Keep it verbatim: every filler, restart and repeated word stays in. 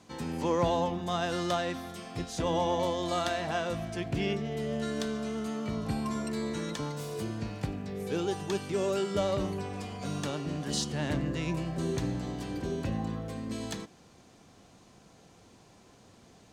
For all my life, it's all I have to give. Fill it with your love and understanding.